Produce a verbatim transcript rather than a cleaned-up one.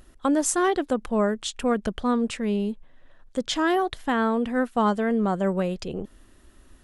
On the side of the porch toward the plum tree, the child found her father and mother waiting.